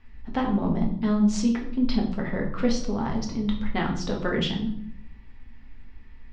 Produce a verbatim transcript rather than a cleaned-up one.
At that moment, Alan's secret contempt for her crystallized into pronounced aversion.